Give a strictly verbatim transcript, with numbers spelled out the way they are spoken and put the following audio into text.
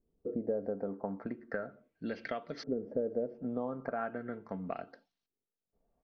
Retirada del conflicte, les tropes franceses no entraren en combat.